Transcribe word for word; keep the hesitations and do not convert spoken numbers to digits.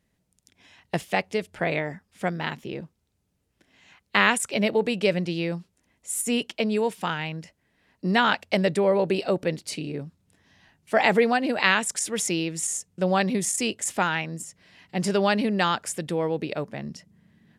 Effective prayer from Matthew. Ask and it will be given to you. Seek and you will find. Knock and the door will be opened to you. For everyone who asks receives, the one who seeks finds, and to the one who knocks the door will be opened.